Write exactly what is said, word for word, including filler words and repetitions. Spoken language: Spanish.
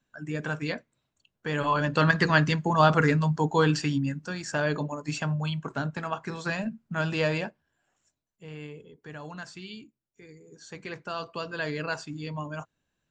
al día tras día, pero eventualmente con el tiempo uno va perdiendo un poco el seguimiento y sabe como noticias muy importantes nomás que suceden, no el día a día. Eh, pero aún así, eh, sé que el estado actual de la guerra sigue más o menos